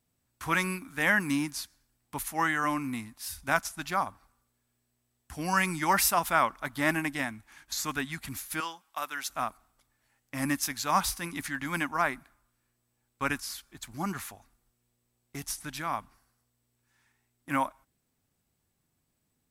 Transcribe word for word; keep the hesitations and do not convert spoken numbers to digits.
Putting their needs before your own needs. That's the job. Pouring yourself out again and again so that you can fill others up. And it's exhausting if you're doing it right, but it's it's wonderful. It's the job. You know,